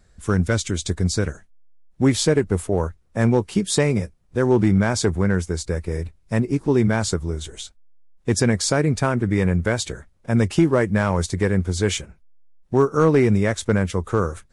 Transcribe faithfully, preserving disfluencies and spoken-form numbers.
for investors to consider. We've said it before, and we'll keep saying it, there will be massive winners this decade, and equally massive losers. It's an exciting time to be an investor, and the key right now is to get in position. We're early in the exponential curve,